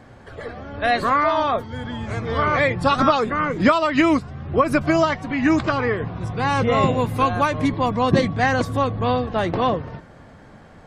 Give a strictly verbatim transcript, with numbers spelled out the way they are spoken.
That's wrong. Hey, talk about y'all are youth. What does it feel like to be youth out here? It's bad, bro. Well, fuck white people, bro. They bad as fuck, bro. Like, bro.